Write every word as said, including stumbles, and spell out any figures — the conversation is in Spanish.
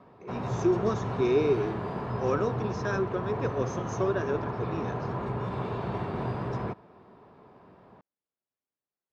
insumos que o no utilizás habitualmente o son sobras de otras comidas.